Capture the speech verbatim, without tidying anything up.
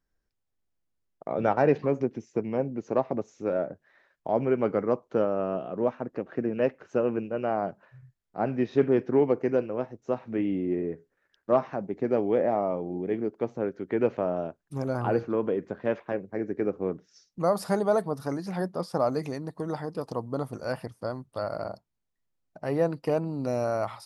انا عارف نزلة السمان بصراحة، بس آه، عمري ما جربت آه، اروح اركب خيل هناك، بسبب ان انا عندي شبه تروما كده، ان واحد صاحبي راح قبل كده ووقع ورجله اتكسرت وكده، ف يا لهوي. عارف اللي هو بقيت اخاف حاجه من حاجه زي كده خالص. لا بس خلي بالك، ما تخليش الحاجات تأثر عليك، لأن كل الحاجات دي ربنا في الآخر، فاهم؟ فأيا كان آه،